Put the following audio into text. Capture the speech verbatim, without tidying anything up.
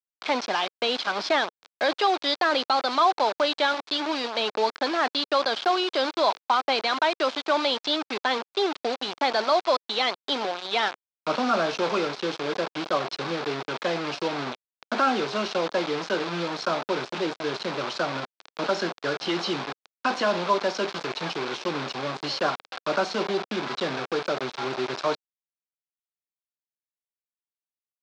看起来非常像。而种植大礼包的猫狗徽章，几乎与美国肯塔基州的兽医诊所花费两百九十九美金举办竞图比赛的 logo 提案一模一样。啊，通常来说会有一些所谓在比稿前面的一个概念说明。那当然有些时候在颜色的应用上，或者是类似的线条上呢，啊，它是比较接近的。它只要能够在设计者清楚的说明情况之下，啊，它似乎并不见得会造成所谓的一个超。